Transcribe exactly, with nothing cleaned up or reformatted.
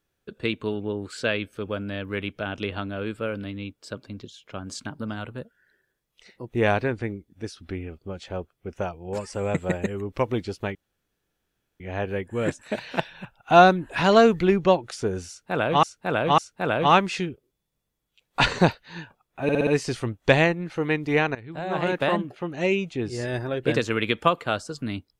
that people will save for when they're really badly hungover and they need something to try and snap them out of it? Yeah, I don't think this would be of much help with that whatsoever. It would probably just make your headache worse. um, hello, Blue Boxers. Hello, I, hello, I, hello. I'm sure. This is from Ben from Indiana, who we've uh, not hey, heard ben. from from ages. Yeah, hello, Ben. He does a really good podcast, doesn't he?